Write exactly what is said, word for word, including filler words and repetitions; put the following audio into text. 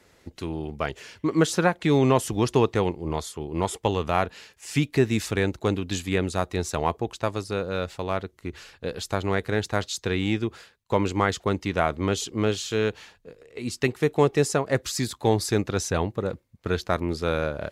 Muito bem. Mas será que o nosso gosto, ou até o nosso, o nosso paladar, fica diferente quando desviamos a atenção? Há pouco estavas a, a falar que uh, estás no ecrã, estás distraído, comes mais quantidade, mas, mas uh, isso tem que ver com atenção. É preciso concentração para, para estarmos a,